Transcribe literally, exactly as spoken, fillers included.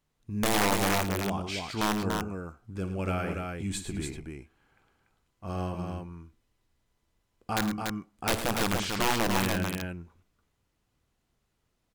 now that I'm a lot stronger than what I used to be. Um, I'm, I'm, I think I'm a stronger man